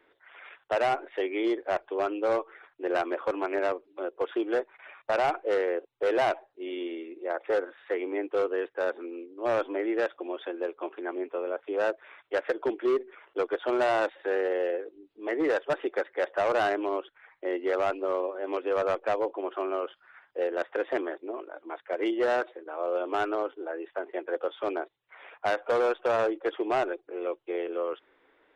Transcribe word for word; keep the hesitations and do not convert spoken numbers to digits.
para seguir actuando de la mejor manera eh, posible para eh, velar y, y hacer seguimiento de estas nuevas medidas, como es el del confinamiento de la ciudad, y hacer cumplir lo que son las eh, medidas básicas que hasta ahora hemos eh, llevando hemos llevado a cabo, como son los eh, las tres M's, ¿no? Las mascarillas, el lavado de manos, la distancia entre personas. A todo esto hay que sumar lo que los